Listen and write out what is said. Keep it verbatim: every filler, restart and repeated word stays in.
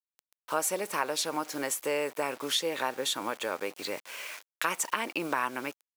حاصل تلاش ما تونسته در گوشه قلب شما جا بگیره. قطعاً این برنامه